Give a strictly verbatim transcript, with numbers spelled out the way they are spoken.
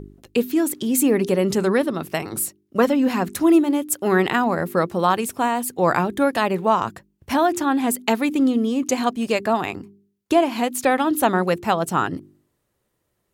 It feels easier to get into the rhythm of things. Whether you have twenty minutes or an hour for a Pilates class or outdoor guided walk, Peloton has everything you need to help you get going. Get a head start on summer with Peloton